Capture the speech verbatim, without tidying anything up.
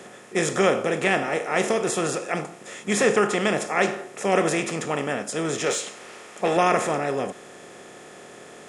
is good. But again, I, I thought this was, um, you say thirteen minutes, I thought it was eighteen, twenty minutes. It was just a lot of fun. I love it.